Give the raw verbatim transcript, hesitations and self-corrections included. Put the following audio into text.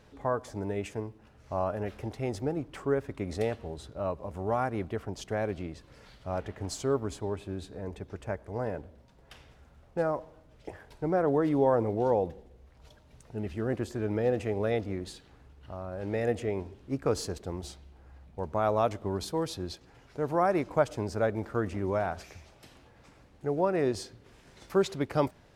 parks in the nation, uh, and it contains many terrific examples of a variety of different strategies uh, to conserve resources and to protect the land. Now, no matter where you are in the world, and if you're interested in managing land use uh, and managing ecosystems or biological resources, there are a variety of questions that I'd encourage you to ask. You know, one is, first, to become